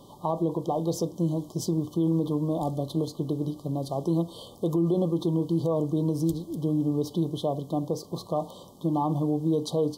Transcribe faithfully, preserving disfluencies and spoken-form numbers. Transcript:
आप लोग अप्लाई कर सकती हैं किसी भी फील्ड में जो में आप बैचलर्स की डिग्री करना चाहती हैं। एक गोल्डन अपॉर्चुनिटी है और बेनज़ीर जो यूनिवर्सिटी है पेशावर कैंपस, उसका जो नाम है वो भी अच्छा है।